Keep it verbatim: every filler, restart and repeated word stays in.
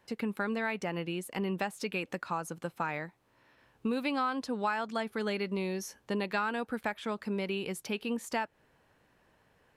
to confirm their identities and investigate the cause of the fire. Moving on to wildlife-related news, the Nagano Prefectural Committee is taking steps